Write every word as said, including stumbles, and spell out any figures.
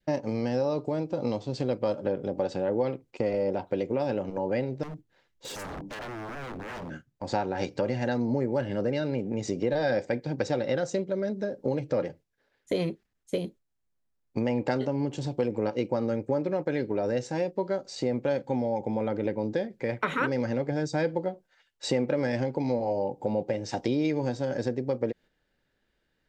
Eh, me he dado cuenta, no sé si le, pa- le, le parecerá igual, que las películas de los noventa son eran muy buenas. O sea, las historias eran muy buenas y no tenían ni, ni siquiera efectos especiales, era simplemente una historia. Sí, sí. Me encantan mucho esas películas y cuando encuentro una película de esa época, siempre como, como la que le conté, que es, me Ajá. imagino que es de esa época, siempre me dejan como, como pensativos esa- ese tipo de películas.